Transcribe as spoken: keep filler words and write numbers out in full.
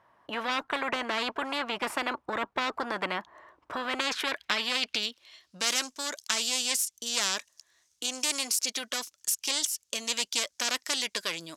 യുവാക്കളുടെ നൈപുണ്യ വികസനം ഉറപ്പാക്കുന്നതിന് Bhubaneswar I I T, ബെരംപൂർ I I S E R, Indian institute of skills എന്നിവയ്ക്ക് തറക്കല്ലിട്ടു കഴിഞ്ഞു.